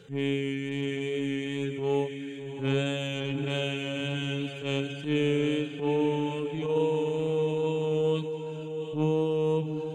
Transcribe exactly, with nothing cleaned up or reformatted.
Fido necessito